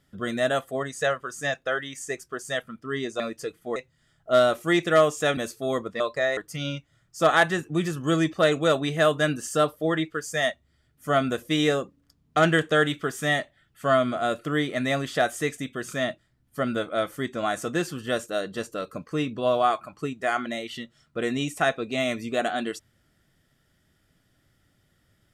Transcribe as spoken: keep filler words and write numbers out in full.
Bring that up, forty-seven percent, thirty-six percent from three is only took four. Uh, free throws, seven is four, but they okay, thirteen. So I just we just really played well. We held them to sub forty percent from the field, under thirty percent from uh, three, and they only shot sixty percent from the uh, free throw line. So this was just a, just a complete blowout, complete domination. But in these type of games, you got to understand